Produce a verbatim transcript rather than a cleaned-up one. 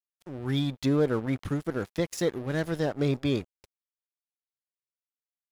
redo it or reproof it or fix it, whatever that may be.